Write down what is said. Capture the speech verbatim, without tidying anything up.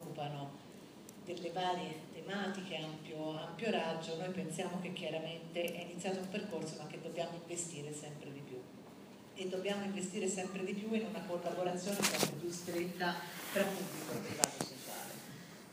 occupano delle varie tematiche a ampio, ampio raggio. Noi pensiamo che chiaramente è iniziato un percorso, ma che dobbiamo investire sempre di più e dobbiamo investire sempre di più in una collaborazione sempre più stretta tra pubblico e privato sociale.